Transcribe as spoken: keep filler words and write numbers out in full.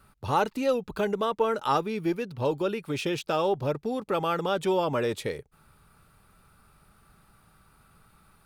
ભારતીય ઉપખંડમાં પણ આવી વિવિધ ભૌગોલિક વિશેષતાઓ ભરપૂર પ્રમાણમાં જોવા મળે છે.